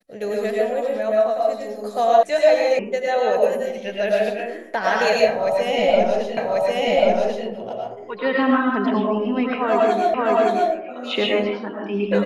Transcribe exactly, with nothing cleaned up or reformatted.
留学生为什么要跑去读 college？就还有点现在我自己真的是打脸，我现在也要去，我现在也要去读了。我觉得他们很聪明，因为 college college 学费是很低的。